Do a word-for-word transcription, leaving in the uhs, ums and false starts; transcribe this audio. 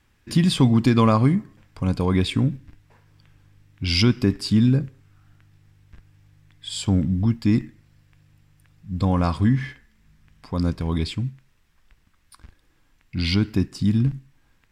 Jetait-il son goûter dans la rue? Point d'interrogation. Jetait-il son goûter dans la rue? Point d'interrogation. Jetait-il